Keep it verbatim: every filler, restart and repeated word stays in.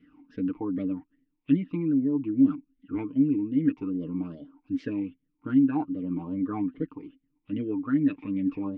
said the poor brother. Anything in the world you want, you have only to name it to the little mill, and say, grind that, little mill, and grind quickly, and it will grind that thing until